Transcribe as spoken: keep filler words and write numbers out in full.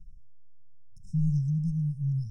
create a little bit of